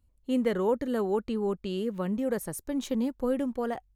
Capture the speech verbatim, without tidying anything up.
இந்த ரோட்டுல ஓட்டி ஓட்டி வண்டியோட சஸ்பென்ஷனே போயிடும் போல.